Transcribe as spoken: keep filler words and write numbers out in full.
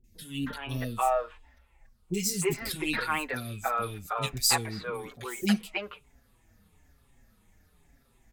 kind, kind of, of this is, this the, is kind the kind of, of, of, of episode, episode where you think, think